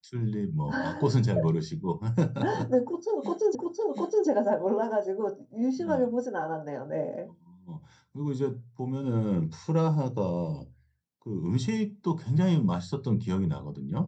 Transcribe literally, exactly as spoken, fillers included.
튤립 뭐 아 꽃은 잘 모르시고. 네 꽃은 꽃은 꽃은 꽃은 제가 잘 몰라 가지고 네. 유심하게 보진 않았네요. 네. 어 그리고 이제 보면은 프라하가 그 음식도 굉장히 맛있었던 기억이 나거든요.